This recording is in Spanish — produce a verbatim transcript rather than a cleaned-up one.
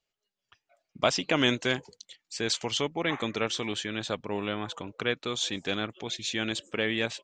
Básicamente, se esforzó por encontrar soluciones a problemas concretos sin tener posiciones previas